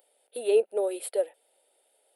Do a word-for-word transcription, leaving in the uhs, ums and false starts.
He ain't no Easter.